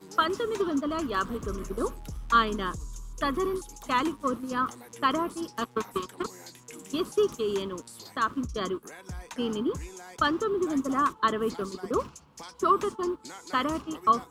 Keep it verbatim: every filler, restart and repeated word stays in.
పంతొమ్మిది వందల యాభై తొమ్మిదిలో ఆయన సదరన్ కాలిఫోర్నియా కరాటే అసోసియేషన్ ఎస్సీకేఏను స్థాపించారు. దీనిని పంతొమ్మిది వందల అరవై తొమ్మిదిలో షోటోకన్ కరాటే ఆఫ్